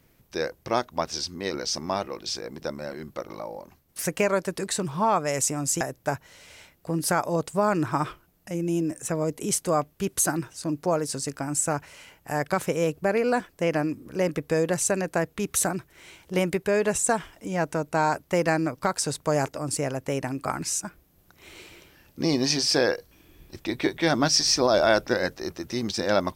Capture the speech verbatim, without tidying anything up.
pragmaattisessa mielessä mahdolliseen, mitä meidän ympärillä on. Sä kerroit, että yksi sun haaveesi on siitä, että kun sä oot vanha, niin sä voit istua Pipsan sun puolisosi kanssa Café Ekbergillä, teidän lempipöydässänne tai Pipsan lempipöydässä, ja tota, teidän kaksospojat on siellä teidän kanssa. Niin, niin siis se, ky- kyllähän mä siis sillä lailla ajattelen, että, että, että ihmisen elämä